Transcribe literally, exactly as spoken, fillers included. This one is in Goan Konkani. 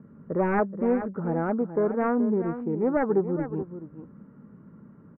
रात दीस घरा भितर रावन निरुशेली बाबडी भुरगीं।